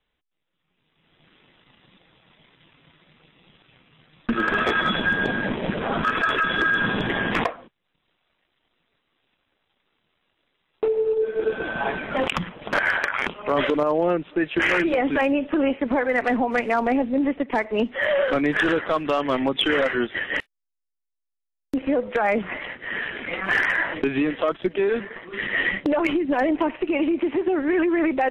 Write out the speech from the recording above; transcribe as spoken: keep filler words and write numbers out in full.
Bronco nine one, state your emergency. Yes, I need police department at my home right now. My husband just attacked me. I need you to calm down, ma'am. What's your address? Field Drive. Is he intoxicated? No, he's not intoxicated. He just has a really, really bad